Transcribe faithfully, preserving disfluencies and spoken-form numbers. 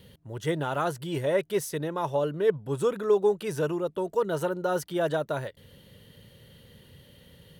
मुझे नाराज़गी है कि सिनेमा हॉल में बुज़ुर्ग लोगों की ज़रूरतों को नज़रअंदाज़ किया जाता है।